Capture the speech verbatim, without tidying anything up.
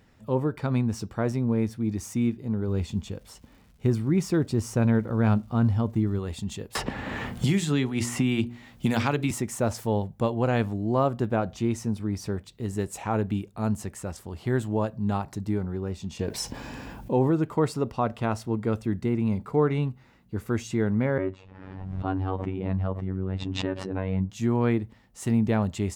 Overcoming the surprising ways we deceive in relationships. His research is centered around unhealthy relationships. Usually we see, you know, how to be successful, but what I've loved about Jason's research is it's how to be unsuccessful. Here's what not to do in relationships. Over the course of the podcast, we'll go through dating and courting, your first year in marriage, unhealthy and healthy relationships, and I enjoyed sitting down with Jason